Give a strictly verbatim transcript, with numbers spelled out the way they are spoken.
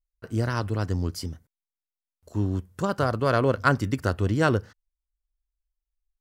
era adulat de mulțime. Cu toată ardoarea lor antidictatorială,